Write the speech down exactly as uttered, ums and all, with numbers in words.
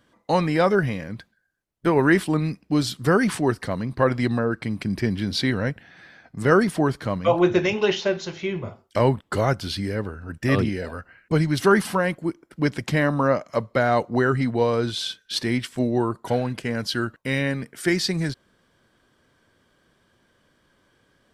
On the other hand, Bill Rieflin was very forthcoming, part of the American contingency, right? Very forthcoming. But with an English sense of humor. Oh, God, does he ever, or did oh, he yeah. ever? But he was very frank with, with the camera about where he was, stage four, colon cancer, and facing his